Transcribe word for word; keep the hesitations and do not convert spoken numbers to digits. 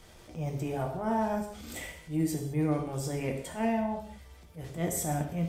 and D I Ys using mirror mosaic tile. If that sounds interesting,